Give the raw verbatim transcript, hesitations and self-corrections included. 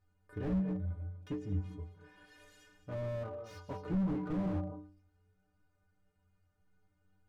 그래? 기스기스. 아, 어, 그러고 보니까